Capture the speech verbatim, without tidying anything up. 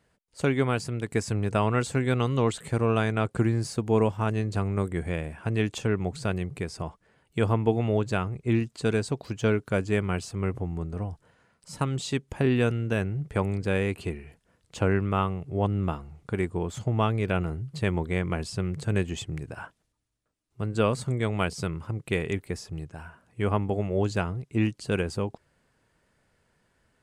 설교 말씀 듣겠습니다. 오늘 설교는 노스캐롤라이나 그린스보로 한인장로교회 한일철 목사님께서 요한복음 오 장 일 절에서 구 절까지의 말씀을 본문으로 삼십팔 년 된 병자의 길, 절망, 원망, 그리고 소망이라는 제목의 말씀 전해주십니다. 먼저 성경 말씀 함께 읽겠습니다. 요한복음 오 장 일 절에서